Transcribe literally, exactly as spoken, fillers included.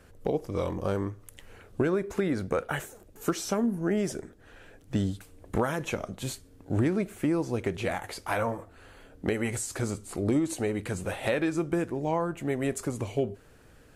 both of them. I'm really pleased, but I, for some reason, the Bradshaw just really feels like a Jax. I don't, maybe it's because it's loose, maybe because the head is a bit large, maybe it's because the whole